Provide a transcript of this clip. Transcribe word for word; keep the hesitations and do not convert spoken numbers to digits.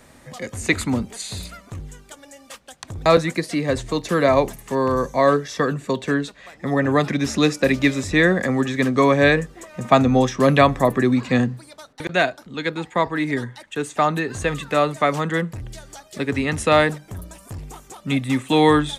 at six months. As you can see, it has filtered out for our certain filters, and we're going to run through this list that it gives us here, and we're just going to go ahead and find the most rundown property we can. Look at that. Look at this property here. Just found it, seventeen thousand five hundred dollars. Look at the inside. Needs new floors,